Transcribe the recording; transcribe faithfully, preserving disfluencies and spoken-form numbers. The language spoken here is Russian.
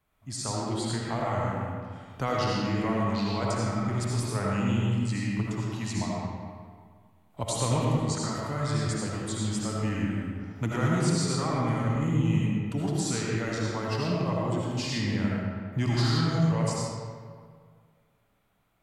и саудовской Аравии. Также для Ирана желательно и распространение идеи патриотизма. Обстановка на Закавказье остается нестабильной. На границе с Ираном и Арменией Турция и Азербайджан проводят учения «Нерушимое братство».